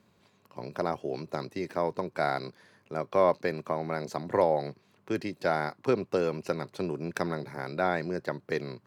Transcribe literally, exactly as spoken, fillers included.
ของกลาโหมตามที่เขาต้องการแล้วก็เป็นกองกำลังสำรองเพื่อที่จะเพิ่มเติมสนับสนุนกำลังทหารได้เมื่อจำเป็น